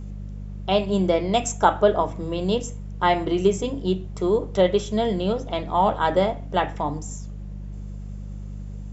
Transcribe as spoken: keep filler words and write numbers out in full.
And in the next couple of minutes I'm releasing it to traditional news and all other platforms.